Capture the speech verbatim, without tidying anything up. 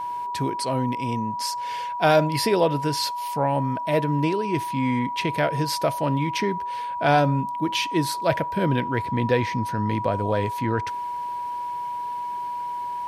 to its own ends. Um, you see a lot of this from Adam Neely if you check out his stuff on YouTube, um, which is like a permanent recommendation from me, by the way. If you're a